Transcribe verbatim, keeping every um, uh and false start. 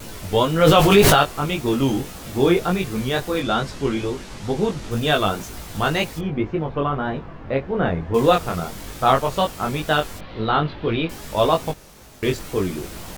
বনৰজা বুলি তাত আমি গ'লো, গৈ আমি ধুনীয়াকৈ লাঞ্চ কৰিলোঁ। বহুত ধুনীয়া লাঞ্চ, মানে কি বেছি মছলা নাই, একো নাই, ঘৰুৱা খানা। তাৰ পাছত আমি তাত লাঞ্চ কৰি অলপ ৰেষ্ট কৰিলোঁ।